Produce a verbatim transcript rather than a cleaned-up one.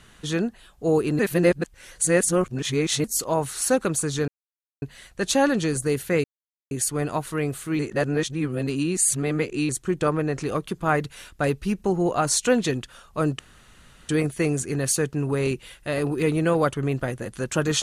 or indefinite initiations of circumcision, the challenges they face when offering free Meme is predominantly occupied by people who are stringent on doing things in a certain way. Uh, you know what we mean by that, the traditional